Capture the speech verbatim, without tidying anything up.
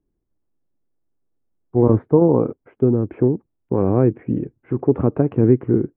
Pour l'instant, euh, je donne un pion, voilà, et puis je contre-attaque avec le,